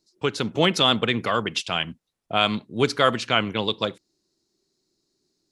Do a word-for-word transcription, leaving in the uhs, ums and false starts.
put some points on, but in garbage time. Um, what's garbage time going to look like?